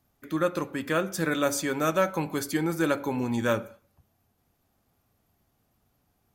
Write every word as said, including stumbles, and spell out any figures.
Arquitectura tropical se relacionada con cuestiones de la comunidad.